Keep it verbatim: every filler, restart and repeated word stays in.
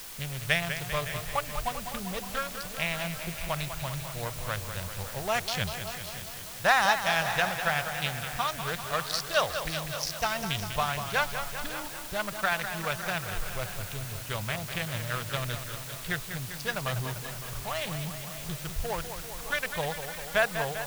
in advance of both the twenty twenty-two midterms and the twenty twenty-four presidential election. That, as Democrats in Congress are still being stymied by just two Democratic U S senators, West Virginia's Joe Manchin and Arizona's Kyrsten Sinema, who claim to support critical federal